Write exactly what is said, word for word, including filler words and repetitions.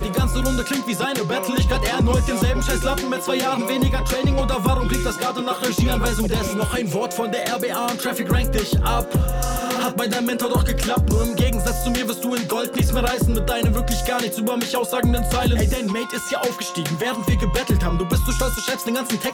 Die ganze Runde klingt wie seine, battle ich grad erneut denselben scheiß Lappen mit zwei Jahren weniger Training. Oder warum klingt das gerade nach Regieanweisung dessen? Noch ein Wort von der R B A und Traffic rankt dich ab. Hat bei deinem Mentor doch geklappt, nur im Gegensatz zu mir wirst du in Gold nichts mehr reißen mit deinen wirklich gar nichts über mich aussagenden Zeilen. Ey, dein Mate ist hier aufgestiegen, während wir gebettelt haben. Du bist so stolz, du schreibst den ganzen Text